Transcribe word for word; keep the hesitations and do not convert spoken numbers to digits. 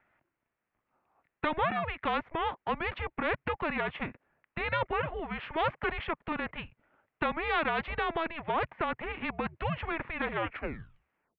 તમારા વિકાસમાં અમે જે પ્રયત્નો કર્યા છે તેના પર હું વિશ્વાસ કરી શકતો નથી. તમે આ રાજીનામાની વાત સાથે એ બધું જ વેડફી રહ્યા છો.